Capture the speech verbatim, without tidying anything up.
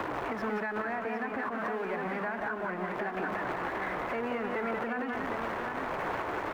es un grano de arena que contribuye a generar amor en el planeta. Evidentemente la necesidad